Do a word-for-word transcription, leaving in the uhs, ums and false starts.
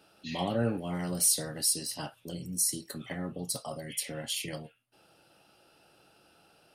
Modern wireless services have latency comparable to other terrestrial.